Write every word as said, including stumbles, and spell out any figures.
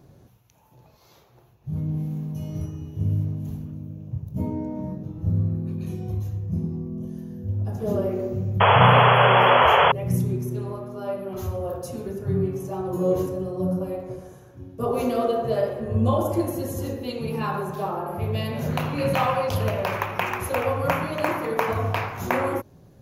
I feel like next week's gonna look like, I don't know what two to three weeks down the road is gonna look like. But we know that the most consistent thing we have is God. Amen. He is always there. So when we're feeling fearful, when we're